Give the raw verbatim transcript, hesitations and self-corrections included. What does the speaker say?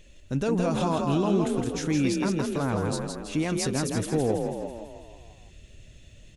And though her heart longed for the trees and the flowers, she answered as before,